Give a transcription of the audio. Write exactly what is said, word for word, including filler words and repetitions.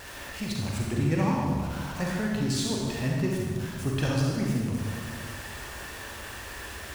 He's not forbidding at all. I've heard he is so attentive and foretells everything.